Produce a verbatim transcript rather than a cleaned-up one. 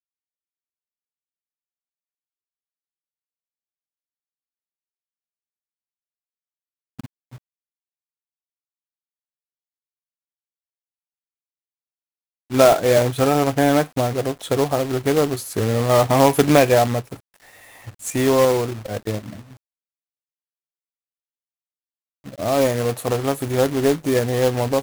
لا يعني بصراحة المكان هناك ما جربتش اروح قبل كده، بس يعني هو هو في دماغي عامة. سيوة والأرياف. اه يعني بتفرج لها فيديوهات بجد، يعني هي الموضوع